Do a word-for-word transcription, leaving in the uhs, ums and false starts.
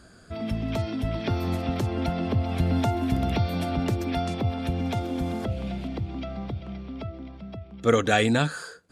Prodajnach